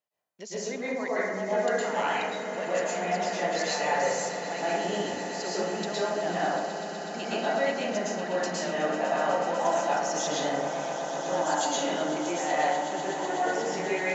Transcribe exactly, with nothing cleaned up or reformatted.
The Supreme Court never defined what transgender status might mean, so we don't know. The other thing that's important to note about the Alsop decision last June is that the court was very